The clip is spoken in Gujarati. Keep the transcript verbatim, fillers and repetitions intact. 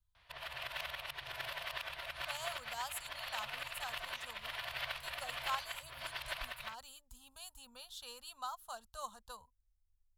મેં ઉદાસીની લાગણી સાથે જોયું કે ગઈકાલે એ વૃદ્ધ ભિખારી ધીમે ધીમે શેરીમાં ફરતો હતો.